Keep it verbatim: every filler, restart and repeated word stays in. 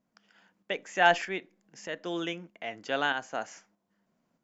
Peck Seah Street Sentul Link and Jalan Asas